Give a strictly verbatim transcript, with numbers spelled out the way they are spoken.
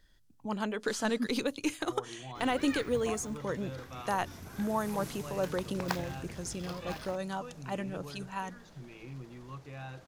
one hundred percent agree with you. And I think it really is important that more and more people are breaking the mold because, you know, like growing up, I don't know if you had